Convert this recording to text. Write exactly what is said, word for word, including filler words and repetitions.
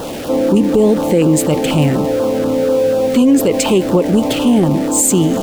we build things that can. Things that take what we can see